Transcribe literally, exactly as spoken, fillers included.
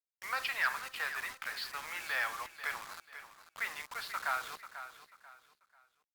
Immaginiamo di chiedere in prestito mille euro per uno. Quindi in questo caso